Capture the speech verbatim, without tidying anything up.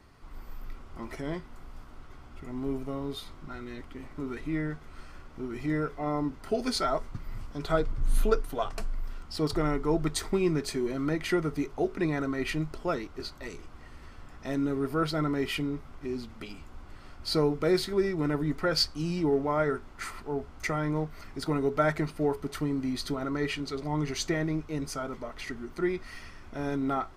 Okay. Try to move those. Move it here. Move it here. Um, pull this out and type flip-flop. So it's going to go between the two, and make sure that the opening animation, play, is A. And the reverse animation is B. So basically, whenever you press E or Y or, tr or triangle, it's going to go back and forth between these two animations as long as you're standing inside of box trigger three and not